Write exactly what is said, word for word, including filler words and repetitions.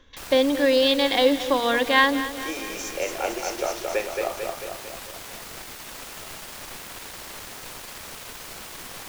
Been green and out for again. He's in undistracted.